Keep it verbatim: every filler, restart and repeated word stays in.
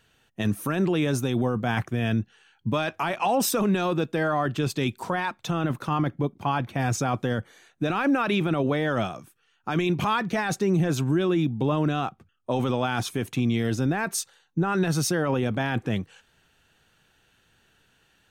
and friendly as they were back then. But I also know that there are just a crap ton of comic book podcasts out there that I'm not even aware of. I mean, podcasting has really blown up over the last fifteen years, and that's not necessarily a bad thing.